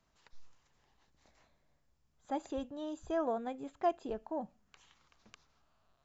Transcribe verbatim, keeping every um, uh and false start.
соседнее село на дискотеку